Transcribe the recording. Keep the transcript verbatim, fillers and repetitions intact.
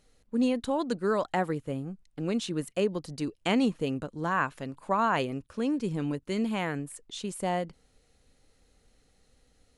When he had told the girl everything, and when she was able to do anything but laugh and cry and cling to him with thin hands, she said,